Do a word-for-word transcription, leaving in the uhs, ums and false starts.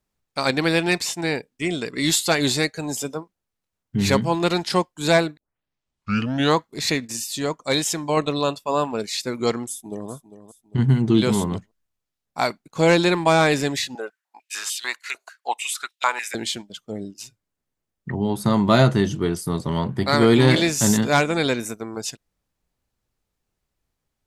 Ya animelerin hepsini değil de yüz tane yüze yakın izledim. Hı hı. Japonların çok güzel filmi yok, şey dizisi yok. Alice in Borderland falan var işte görmüşsündür onu. Hı hı, duydum Biliyorsundur. onu. Abi, Korelilerin bayağı izlemişimdir dizisi ve kırk otuz kırk tane izlemişimdir Koreli dizi. O sen bayağı tecrübelisin o zaman. Peki Ben böyle hani İngilizlerden neler izledim mesela.